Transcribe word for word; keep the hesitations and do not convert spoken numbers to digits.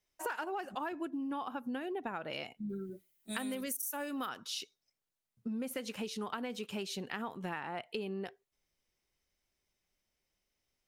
So otherwise, I would not have known about it. Mm. Mm. And there is so much miseducation or uneducation out there in